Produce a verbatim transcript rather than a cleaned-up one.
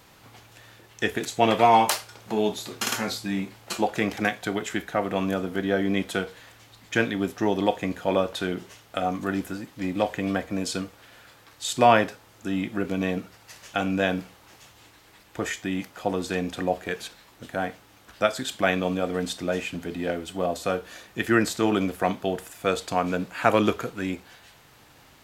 If it's one of our boards that has the lock-in connector, which we've covered on the other video, you need to gently withdraw the locking collar to um, relieve the, the locking mechanism, slide the ribbon in, and then push the collars in to lock it. Okay, that's explained on the other installation video as well. So if you're installing the front board for the first time, then have a look at the